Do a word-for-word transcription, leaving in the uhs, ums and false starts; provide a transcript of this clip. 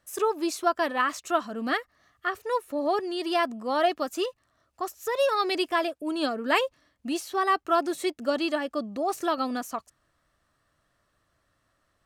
तेस्रो विश्वका राष्ट्रहरूमा आफ्नो फोहोर निर्यात गरेपछि कसरी अमेरिकाले उनीहरूलाई विश्वलाई प्रदूषित गरिरहेको दोष लगाउन सक्छ?